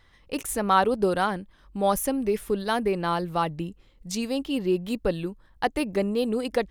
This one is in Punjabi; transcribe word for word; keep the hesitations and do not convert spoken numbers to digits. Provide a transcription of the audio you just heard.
ਇੱਕ ਸਮਾਰੋਹ ਦੌਰਾਨ ਮੌਸਮ ਦੇ ਫੁੱਲਾਂ ਦੇ ਨਾਲ ਵਾਢੀ, ਜਿਵੇਂ ਕੀ ਰੇਗੀ ਪੱਲੂ ਅਤੇ ਗੰਨੇ ਨੂੰ ਇਕੱਠਾ